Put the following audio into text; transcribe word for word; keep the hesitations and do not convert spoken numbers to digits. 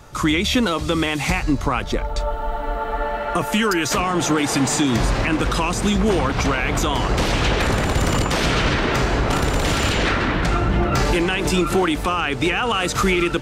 Creation of the Manhattan Project. A furious arms race ensues, and the costly war drags on. In nineteen forty-five, the Allies created the